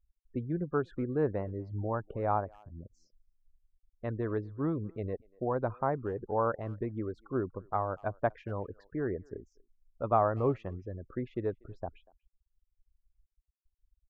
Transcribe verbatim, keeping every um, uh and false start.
The universe we live in is more chaotic than this, and there is room in it for the hybrid or ambiguous group of our affectional experiences, of our emotions and appreciative perceptions.